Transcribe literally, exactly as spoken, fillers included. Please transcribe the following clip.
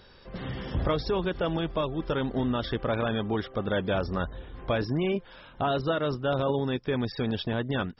Пра ўсё гэта мы пагутарым у нашай праграме больш падрабязна пазней, а зараз да галоўнай тэмы сённяшняга дня.